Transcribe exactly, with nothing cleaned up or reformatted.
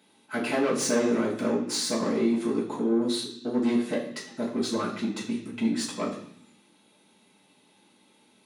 I cannot say that I felt sorry for the cause or the effect that was likely to be produced by them.